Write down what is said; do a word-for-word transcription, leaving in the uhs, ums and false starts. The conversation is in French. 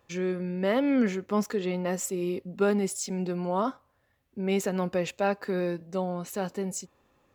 Je m'aime, je pense que j'ai une assez bonne estime de moi, mais ça n'empêche pas que dans certaines situations